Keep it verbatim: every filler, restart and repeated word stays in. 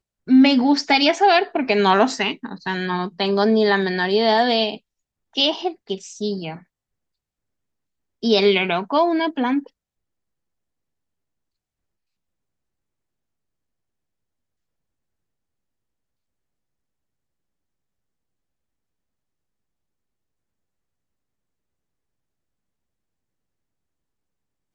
Me gustaría saber, porque no lo sé, o sea, no tengo ni la menor idea de qué es el quesillo. ¿Y el loroco una planta?